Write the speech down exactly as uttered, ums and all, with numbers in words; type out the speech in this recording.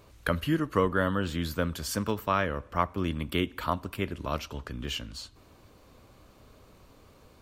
Computer programmers use them to simplify or properly negate complicated logical conditions.